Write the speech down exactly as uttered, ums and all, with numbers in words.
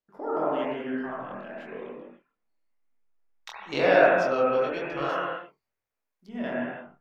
Record all the end of your content, actually. Yeah, it's a really good time. Yeah.